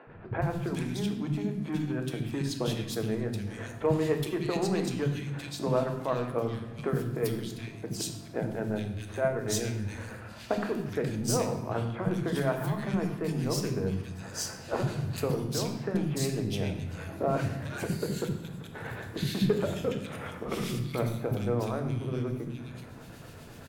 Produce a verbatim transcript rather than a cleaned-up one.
Pastor, would you, would you do this and kiss my Timmy? And told me it, it's only just the latter part of Thursday and, and then Saturday. And I couldn't say no. I was trying to figure out how can I say no to this. Uh, so don't send Jade again. Uh, but uh, no, I'm really looking